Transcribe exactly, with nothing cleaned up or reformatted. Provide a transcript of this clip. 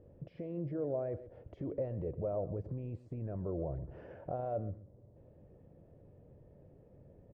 change your life to end it? Well, with me, C number one. Um,